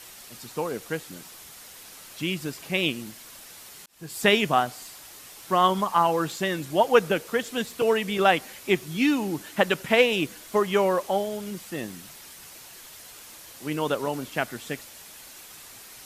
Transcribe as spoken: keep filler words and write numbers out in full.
That's the story of Christmas. Jesus came to save us from our sins. What would the Christmas story be like if you had to pay for your own sins? We know that Romans chapter six